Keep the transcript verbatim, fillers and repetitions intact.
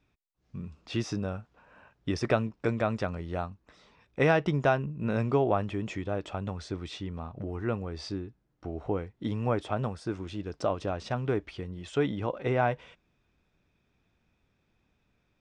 嗯，其实呢，也是刚跟刚讲的一样 ，A I 订单能够完全取代传统伺服器吗？我认为是不会，因为传统伺服器的造价相对便宜，所以以后 A I